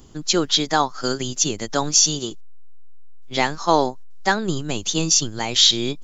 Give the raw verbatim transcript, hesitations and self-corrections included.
就知道和理解的东西。然后，当你每天醒来时，